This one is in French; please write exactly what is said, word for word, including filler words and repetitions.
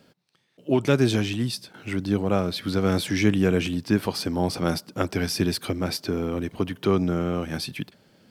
Au-delà des agilistes, je veux dire, voilà, si vous avez un sujet lié à l'agilité, forcément, ça va inst- intéresser les Scrum Masters, les Product Owners, et ainsi de suite.